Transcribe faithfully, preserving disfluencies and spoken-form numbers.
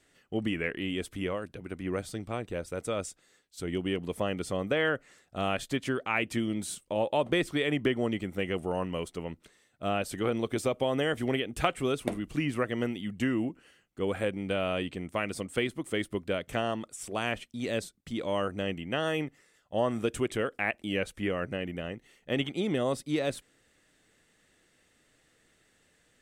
We'll be there, E S P R, W W E Wrestling Podcast. That's us. So you'll be able to find us on there. Uh, Stitcher, iTunes, all, all basically any big one you can think of. We're on most of them. Uh, so go ahead and look us up on there. If you want to get in touch with us, which we please recommend that you do, go ahead and uh, you can find us on Facebook, facebook.com slash ESPR99, on the Twitter at E S P R ninety-nine. And you can email us, E S